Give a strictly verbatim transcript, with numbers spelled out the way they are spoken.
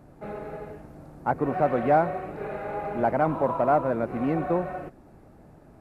Ha cruzado ya la gran portalada del nacimiento